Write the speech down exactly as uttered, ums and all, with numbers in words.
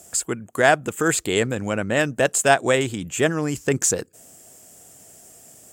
would grab the first game, and when a man bets that way, he generally thinks it.